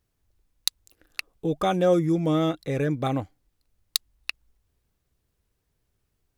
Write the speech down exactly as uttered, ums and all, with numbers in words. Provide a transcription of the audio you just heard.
Oka neo yuma erem bano.